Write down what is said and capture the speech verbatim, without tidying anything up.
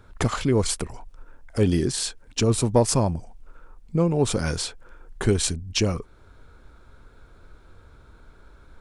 Cagliostro, alias Joseph Balsamo, known also as Cursed Joe.